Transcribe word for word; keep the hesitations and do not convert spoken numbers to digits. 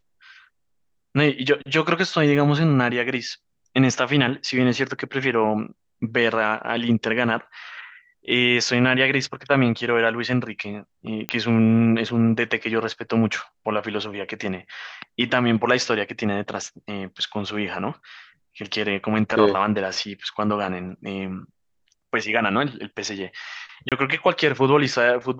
No, y yo, yo creo que estoy, digamos, en un área gris. En esta final, si bien es cierto que prefiero ver a- al Inter ganar, eh, estoy en un área gris porque también quiero ver a Luis Enrique, eh, que es un, es un D T que yo respeto mucho por la filosofía que tiene y también por la historia que tiene detrás, eh, pues con su hija, ¿no? Que él quiere como enterrar la Sí. bandera así, pues cuando ganen, eh, pues si gana, ¿no? El, el P S G. Yo creo que cualquier futbolista,